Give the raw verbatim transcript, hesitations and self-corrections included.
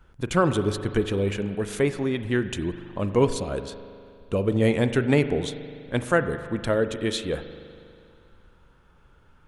The terms of this capitulation were faithfully adhered to on both sides. D'Aubigné entered Naples, and Frederick retired to Ischia.